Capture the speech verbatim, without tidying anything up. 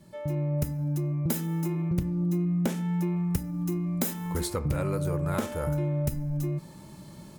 Questa bella giornata